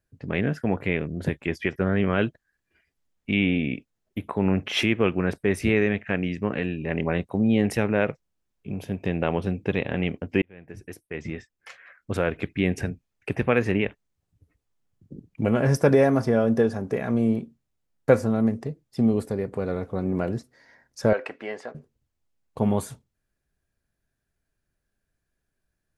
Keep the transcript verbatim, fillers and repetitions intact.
¿Te imaginas? Como que, no sé, que despierta un animal y, y con un chip o alguna especie de mecanismo, el animal comience a hablar y nos entendamos entre, anim- entre diferentes especies o saber qué piensan. ¿Qué te parecería? Bueno, eso estaría demasiado interesante. A mí, personalmente, sí me gustaría poder hablar con animales, saber qué piensan, cómo, s-